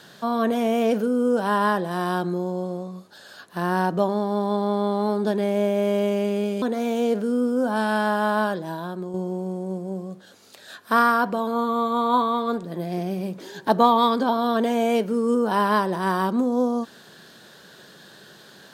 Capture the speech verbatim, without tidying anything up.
Abandonnez-vous à l'amour, abandonnez, abandonnez-vous à l'amour, abandonnez, abandonnez-vous à l'amour.